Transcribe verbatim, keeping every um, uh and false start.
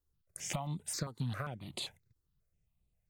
from smoking habits.